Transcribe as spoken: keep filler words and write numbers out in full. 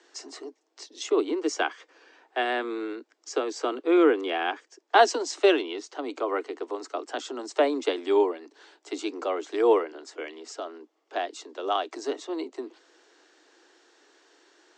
sure, Indesach. Um, so son uren jacht as ons fernius tammy goverke gavonskal tashin ons fame jail joren tis you can gorge joren ons fernius son patch and the like because that's when it didn't